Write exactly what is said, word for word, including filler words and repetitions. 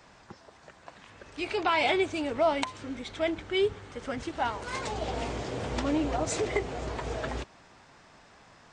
You can buy anything at Roy's from just twenty p to twenty pounds. Money well spent.